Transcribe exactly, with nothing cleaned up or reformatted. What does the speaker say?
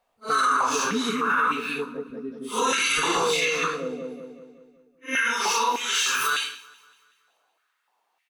日暮风时分，